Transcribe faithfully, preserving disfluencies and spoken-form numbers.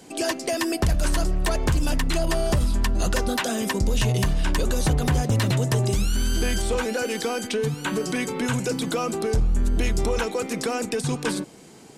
Girl, them me take us up, what in my trouble. I got no time for bullshit. Your girl so come daddy can put it in. Big song in the country, the big bill that you can't pay. Big ball like what you can't, super.